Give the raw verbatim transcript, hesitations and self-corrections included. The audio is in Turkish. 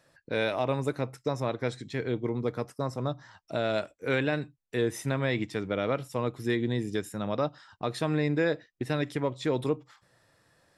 E, aramıza kattıktan sonra arkadaş e, grubumuza kattıktan sonra e, öğlen e, sinemaya gideceğiz beraber. Sonra Kuzey Güney izleyeceğiz sinemada. Akşamleyin de bir tane kebapçıya oturup